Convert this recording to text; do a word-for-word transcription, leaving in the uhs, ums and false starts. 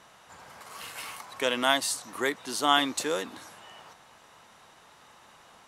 It's got a nice grape design to it.